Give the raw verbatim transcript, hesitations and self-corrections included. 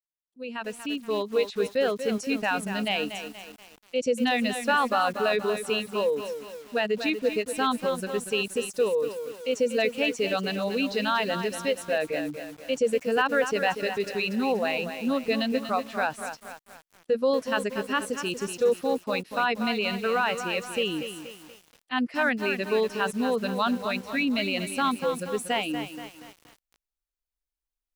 We have a seed vault which was built in two thousand eight. It is known as Svalbard Global Seed Vault, where the duplicate samples of the seeds are stored. It is located on the Norwegian island of Spitsbergen. It is a collaborative effort between Norway, Nordgen and the Crop Trust. The vault has a capacity to store four point five million variety of seeds. And currently the vault has more than one point three million samples of the same.